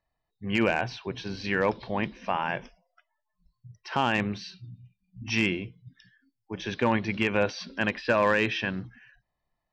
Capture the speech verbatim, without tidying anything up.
mu s, which is zero point five, times g, which is going to give us an acceleration